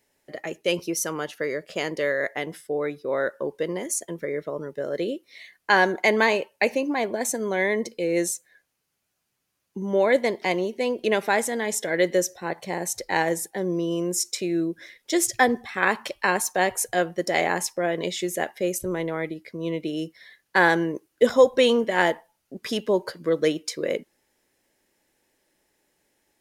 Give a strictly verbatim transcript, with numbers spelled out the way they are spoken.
I thank you so much for your candor and for your openness and for your vulnerability. Um, and my, I think my lesson learned is more than anything, you know, Faiza and I started this podcast as a means to just unpack aspects of the diaspora and issues that face the minority community, um, hoping that people could relate to it.